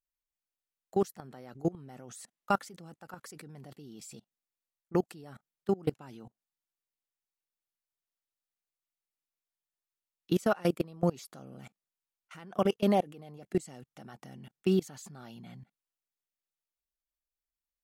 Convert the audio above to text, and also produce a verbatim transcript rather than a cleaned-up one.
Kustantaja Gummerus kaksituhattakaksikymmentäviisi. Lukija Tuuli Paju. Isoäitini muistolle. Hän oli energinen ja pysäyttämätön, viisas nainen.